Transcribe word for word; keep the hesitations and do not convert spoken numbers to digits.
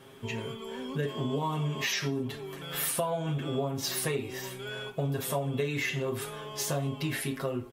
that one should found one's faith on the foundation of scientific